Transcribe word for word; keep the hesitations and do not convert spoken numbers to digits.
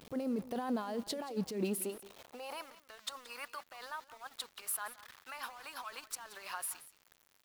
ਆਪਣੇ ਮਿੱਤਰਾਂ ਨਾਲ ਚੜ੍ਹਾਈ ਚੜ੍ਹੀ ਸੀ। ਮੇਰੇ ਮਿੱਤਰ ਜੋ ਮੇਰੇ ਤੋਂ ਪਹਿਲਾਂ ਪਹੁੰਚ ਚੁੱਕੇ ਸਨ, ਮੈਂ ਹੌਲੀ ਹੌਲੀ ਚੱਲ ਰਿਹਾ ਸੀ।